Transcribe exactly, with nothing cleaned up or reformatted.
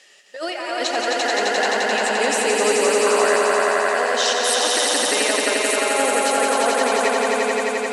Billie Eilish has returned with Emily's new single, Your Power. Eilish self-directed the video for the song, which like all of her music